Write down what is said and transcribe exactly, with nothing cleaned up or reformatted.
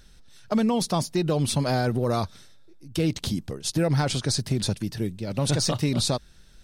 Ja, men någonstans det är de som är våra gatekeepers. Det är de här som ska se till så att vi är trygga. De ska se till så att